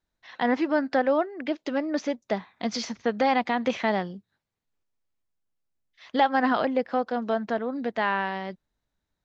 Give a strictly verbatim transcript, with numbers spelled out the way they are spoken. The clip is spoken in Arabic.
انا في بنطلون جبت منه ستة، انت مش هتصدقي انا كان عندي خلل. لا، ما انا هقولك، هو كان بنطلون بتاع